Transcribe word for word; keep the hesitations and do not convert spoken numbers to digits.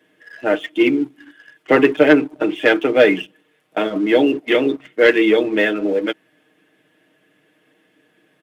uh, scheme for to try and incentivise um, young, young, fairly young men and women